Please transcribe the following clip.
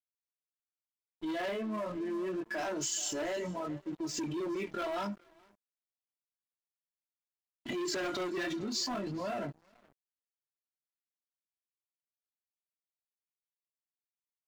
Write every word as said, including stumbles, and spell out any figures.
E aí, mano, beleza, cara, sério, mano, tu conseguiu ir pra lá? E isso era a tua viagem dos sonhos, não era?